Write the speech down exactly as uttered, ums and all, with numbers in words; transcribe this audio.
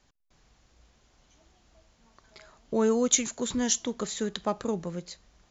ой очень вкусная штука все это попробовать